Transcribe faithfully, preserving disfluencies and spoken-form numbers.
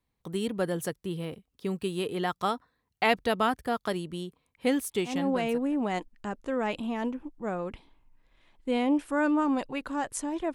तकदीर बदल सकती है क्योंकि ये इलाका एबटाबाद का करीबी हिल स्टेशन बन सकता है। And away we went up the right-hand road. Then for a moment we caught sight of